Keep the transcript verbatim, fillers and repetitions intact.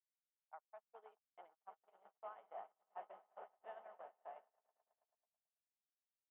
Our press release and accompanying slide deck have been posted on our website.